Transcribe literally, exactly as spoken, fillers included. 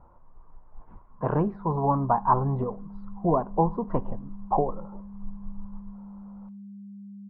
The race was won by Alan Jones, who had also taken pole.